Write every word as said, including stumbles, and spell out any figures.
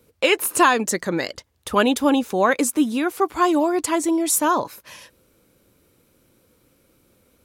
It's time to commit. twenty twenty-four is the year for prioritizing yourself.